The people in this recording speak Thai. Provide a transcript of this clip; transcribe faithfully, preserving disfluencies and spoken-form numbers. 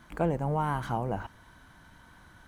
ก็เลยต้องว่าเขาเหรอ